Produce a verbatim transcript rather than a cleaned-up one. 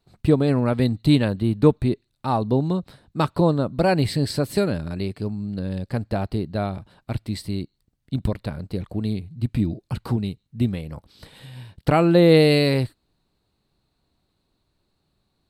più o meno una ventina di doppi album, ma con brani sensazionali eh, cantati da artisti importanti, alcuni di più, alcuni di meno. Tra le